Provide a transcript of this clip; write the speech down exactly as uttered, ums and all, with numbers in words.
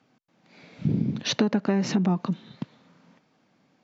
что такая собака